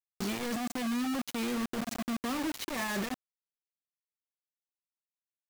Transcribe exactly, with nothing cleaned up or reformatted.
dias não tem nenhum motivo para ficar tão angustiada